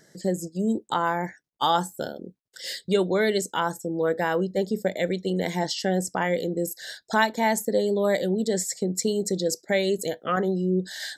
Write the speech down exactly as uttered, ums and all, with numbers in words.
because you are awesome. Your word is awesome, Lord God. We thank you for everything that has transpired in this podcast today, Lord. And we just continue to just praise and honor you